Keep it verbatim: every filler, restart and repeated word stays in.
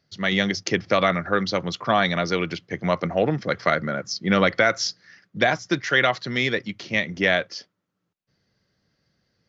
my youngest kid fell down and hurt himself and was crying, and I was able to just pick him up and hold him for like five minutes. You know, like that's that's the trade-off to me that you can't get